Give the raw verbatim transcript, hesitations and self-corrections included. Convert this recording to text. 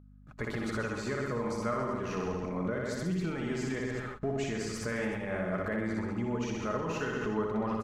таким, скажем, зеркалом здоровья для животного. Да? Действительно, если общее состояние организма не очень хорошее, то это может